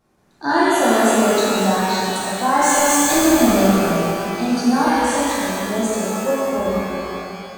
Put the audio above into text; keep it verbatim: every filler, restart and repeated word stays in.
Isolated transactions are processed independently and do not essentially list in a full query.